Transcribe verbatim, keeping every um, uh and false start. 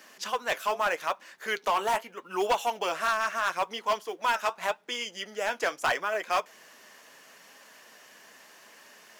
ชอบแต่เข้ามาเลยครับคือตอนแรกที่รู้ว่าห้องเบอร์ห้าห้าห้าครับมีความสุขมากครับแฮปปี้ยิ้มแย้มแจ่มใสมากเลยครับ